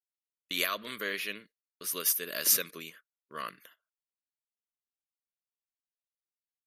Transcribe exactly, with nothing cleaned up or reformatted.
The album version was listed as simply "Run".